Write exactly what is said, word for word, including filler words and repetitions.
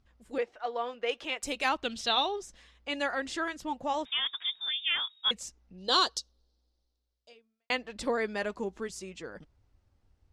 with a loan they can't take out themselves, and their insurance won't qualify. It's not a mandatory medical procedure.